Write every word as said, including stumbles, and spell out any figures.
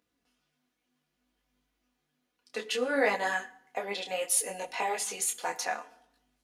The Juurena originates in the Paresis Plateau.